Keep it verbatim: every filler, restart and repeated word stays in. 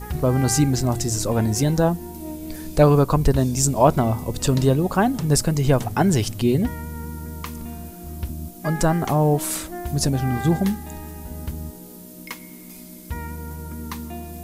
Bei Windows sieben ist noch dieses Organisieren da. Darüber kommt ihr dann in diesen Ordner Option Dialog rein. Und jetzt könnt ihr hier auf Ansicht gehen. Und dann auf... müsst ihr mir schon suchen.